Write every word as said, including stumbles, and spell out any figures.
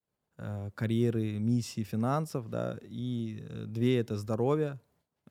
карьеры, миссии, финансов, да, и две — это здоровье,